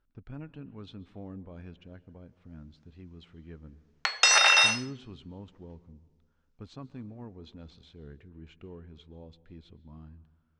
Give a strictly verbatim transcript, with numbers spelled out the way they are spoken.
The penitent was informed by his Jacobite friends that he was forgiven. The news was most welcome, but something more was necessary to restore his lost peace of mind.